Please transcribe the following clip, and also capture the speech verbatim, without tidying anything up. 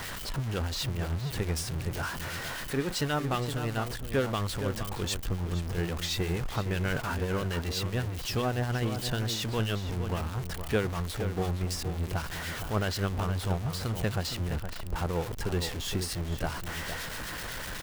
참조하시면 되겠습니다. 그리고 지난 방송이나 특별 방송을 듣고 싶은 분들 역시 화면을 아래로 내리시면 주안의 하나 이천십오 년분과 특별 방송 모음이 있습니다. 원하시는 방송 선택하시면 바로 들으실 수 있습니다.